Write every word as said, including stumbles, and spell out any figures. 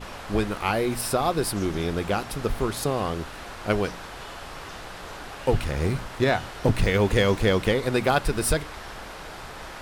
when I saw this movie and they got to the first song, I went, okay. Yeah. Okay, okay, okay, okay. And they got to the second.